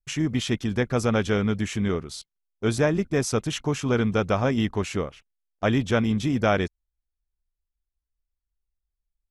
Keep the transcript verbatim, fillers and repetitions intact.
bir şekilde kazanacağını düşünüyoruz. Özellikle satış koşullarında daha iyi koşuyor. Ali Can İnci İdare